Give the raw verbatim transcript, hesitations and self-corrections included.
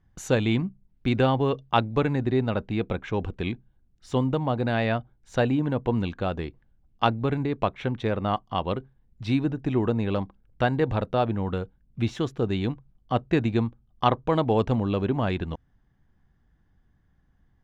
സലീം പിതാവ് അക്ബറിനെതിരെ നടത്തിയ പ്രക്ഷോഭത്തിൽ സ്വന്തം മകനായ സലീമിനൊപ്പം നിൽക്കാതെ അക്ബറിന്റെ പക്ഷം ചേർന്ന അവർ ജീവിതത്തിലുടനീളം തന്റെ ഭർത്താവിനോട് വിശ്വസ്തതയും അത്യധികം അർപ്പണബോധമുള്ളവരുമായിരുന്നു.